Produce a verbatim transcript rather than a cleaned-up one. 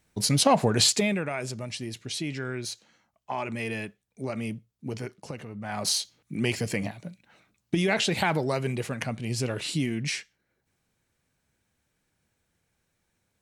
some software to standardize a bunch of these procedures, automate it, let me, with a click of a mouse, make the thing happen. But you actually have eleven different companies that are huge.